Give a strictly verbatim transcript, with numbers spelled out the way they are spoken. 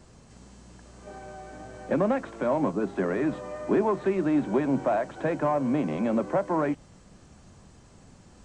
In the next film of this series, we will see these wind facts take on meaning in the preparation